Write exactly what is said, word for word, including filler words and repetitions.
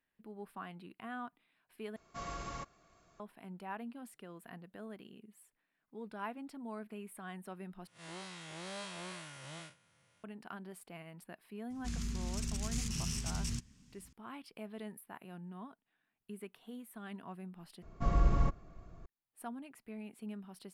People will find you out, feeling yourself and doubting your skills and abilities. We'll dive into more of these signs of imposter. It's important to understand that feeling like a fraud or an imposter, despite evidence that you're not, is a key sign of imposter. Someone experiencing imposter